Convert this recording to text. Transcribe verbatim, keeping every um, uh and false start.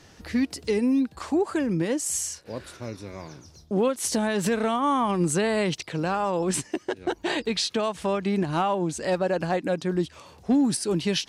Küt in Kuchelmiss. Ortsteil Seran. Ortsteil Seran, sagt Klaus. Ja. Ich stoff vor den Haus. Er war dann halt natürlich Hus. Und hier